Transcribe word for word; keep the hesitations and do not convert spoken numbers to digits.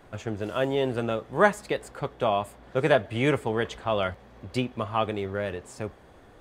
Mushrooms and onions, and the rest gets cooked off. Look at that beautiful rich color. Deep mahogany red. It's so